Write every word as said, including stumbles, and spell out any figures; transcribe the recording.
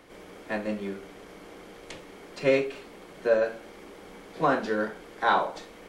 and then you take the plunger out.